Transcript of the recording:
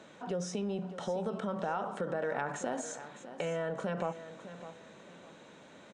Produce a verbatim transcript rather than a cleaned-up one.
You'll see me pull the pump out for better access and clamp off